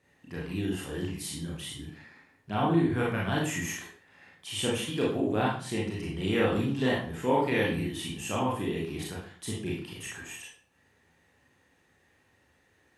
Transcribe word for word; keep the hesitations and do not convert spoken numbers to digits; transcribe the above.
der levede fredeligt side om side. Navnlig hørte man meget tysk. De som skik og brug var, sendte det nære Rhinland med forkærlighed sine sommerferiegæster til Belgiens kyst.